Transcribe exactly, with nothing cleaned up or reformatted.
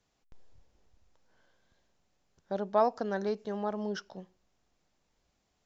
рыбалка на летнюю мормышку